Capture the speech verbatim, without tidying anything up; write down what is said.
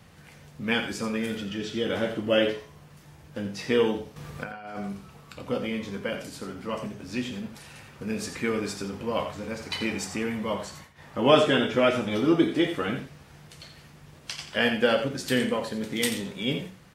mount this on the engine just yet. I have to wait until um, I've got the engine about to sort of drop into position and then secure this to the block, because it has to clear the steering box. I was going to try something a little bit different and uh, put the steering box in with the engine in,